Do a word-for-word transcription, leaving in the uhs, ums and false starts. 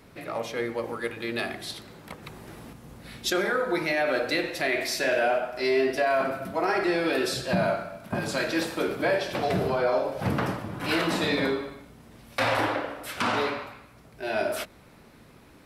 I'll show you what we're going to do next. So here we have a dip tank set up, and uh, what I do is, uh, is I just put vegetable oil into a big uh,